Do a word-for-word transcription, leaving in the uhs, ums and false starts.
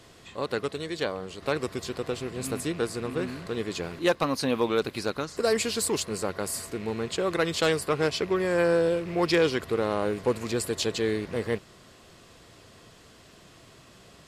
O, tego to nie wiedziałem, że tak? Dotyczy to też również stacji benzynowych? Mm. To nie wiedziałem. Jak pan ocenia w ogóle taki zakaz? Wydaje mi się, że słuszny zakaz w tym momencie, ograniczając trochę szczególnie młodzieży, która po dwudziestej trzeciej najchętniej